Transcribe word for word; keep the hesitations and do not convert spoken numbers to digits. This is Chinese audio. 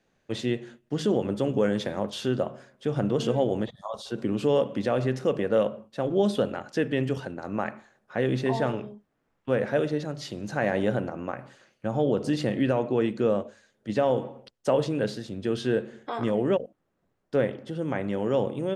东西不是我们中国人想要吃的，就很多时候我们想要吃，比如说比较一些特别的，像莴笋呐、这边就很难买，还有一些像，哦，对，还有一些像芹菜呀、也很难买。然后我之前遇到过一个比较糟心的事情，就是嗯牛肉，对，就是买牛肉，因为